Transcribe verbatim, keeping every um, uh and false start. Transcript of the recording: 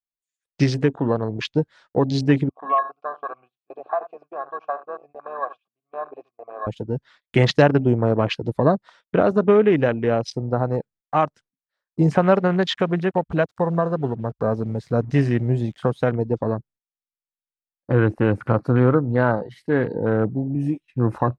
dizide kullanılmıştı. O dizideki kullandıktan sonra müzikleri herkes bir anda o şarkıları dinlemeye başladı. Dinleyen bile dinlemeye başladı. Gençler de duymaya başladı falan. Biraz da böyle ilerliyor aslında. Hani artık insanların önüne çıkabilecek o platformlarda bulunmak lazım. Mesela dizi, müzik, sosyal medya falan. Evet, evet katılıyorum. Ya işte e, bu müzik farklı